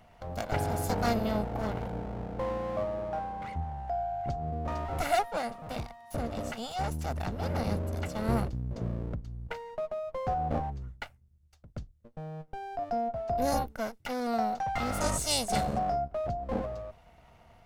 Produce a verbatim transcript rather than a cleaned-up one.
たらさすがに怒る。多分ってそれ信用しちゃダメなやつじゃん。なんか今日優しいじゃん。